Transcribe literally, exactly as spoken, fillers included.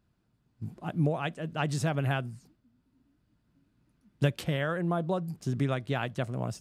I, more, I, I just haven't had the care in my blood to be like, yeah, I definitely want to